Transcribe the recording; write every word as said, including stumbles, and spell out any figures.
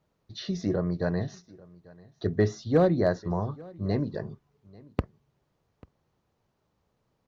چیزی را می‌دانست که بسیاری از ما نمی‌دانیم.